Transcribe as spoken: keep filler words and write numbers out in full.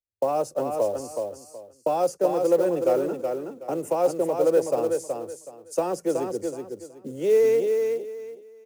پاس انفاس، پاس کا مطلب ہے نکالنا، انفاس کا مطلب ہے سانس، سانس کے ذکر۔ یہ